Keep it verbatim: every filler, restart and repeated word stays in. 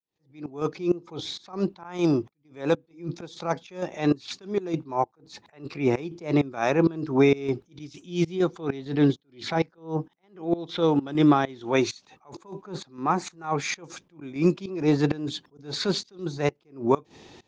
has been working for some time to develop the infrastructure and stimulate markets and create an environment where it is easier for residents to recycle and also minimize waste. Our focus must now shift to linking residents with the systems that can work